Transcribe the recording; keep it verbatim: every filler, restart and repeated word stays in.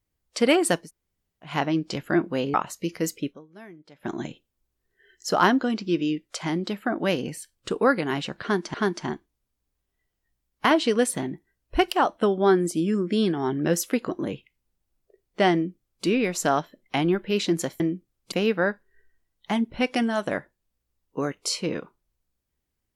Today's episode is having different ways because people learn differently. So I'm going to give you ten different ways to organize your content. As you listen, pick out the ones you lean on most frequently. Then do yourself and your patients a favor and pick another or two.